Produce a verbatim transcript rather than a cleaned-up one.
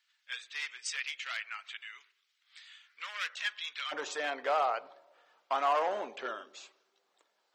as David said he tried not to do, nor attempting to understand God on our own terms.